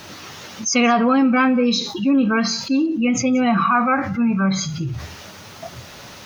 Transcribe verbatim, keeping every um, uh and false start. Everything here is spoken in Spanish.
Se graduó en Brandeis University y enseñó en Harvard University.